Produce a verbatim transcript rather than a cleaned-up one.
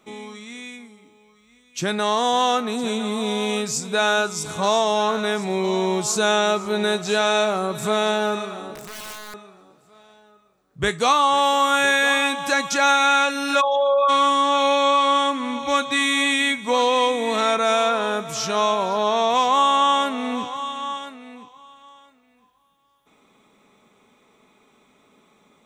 چنانیست از خان موسی بن جعفر به گاه تکلم بودی گوهر افشان